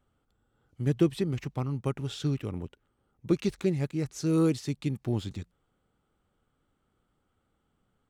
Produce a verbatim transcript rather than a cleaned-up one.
مےٚ دوٚپ ز مےٚ چھ پنن بٹوٕ سۭتۍ اوٚنمت۔ بہٕ کتھ کٔنۍ ہؠکہٕ یتھ سٲرۍسٕے کِنۍ پونٛسہٕ دتھ؟